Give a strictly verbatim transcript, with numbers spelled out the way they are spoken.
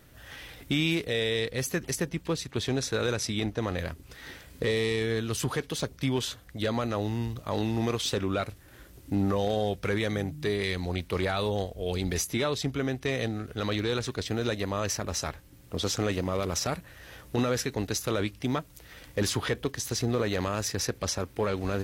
Y eh, este, este tipo de situaciones se da de la siguiente manera. Eh, los sujetos activos llaman a un, a un número celular no previamente monitoreado o investigado, simplemente en la mayoría de las ocasiones la llamada es al azar. Nos hacen la llamada al azar. Una vez que contesta la víctima, el sujeto que está haciendo la llamada se hace pasar por alguna